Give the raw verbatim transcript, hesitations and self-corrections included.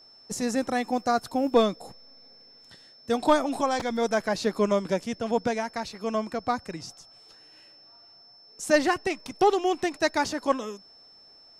precisa entrar em contato com o banco. Tem um, um colega meu da Caixa Econômica aqui, então vou pegar a Caixa Econômica para Cristo. Você já tem, todo mundo tem que ter Caixa Econômica.